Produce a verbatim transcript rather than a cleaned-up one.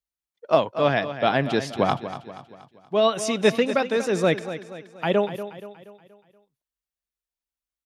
Oh, go, oh, ahead. go ahead. But I'm but just, I'm wow. wow. wow. Well, see, the thing about this is like, I don't,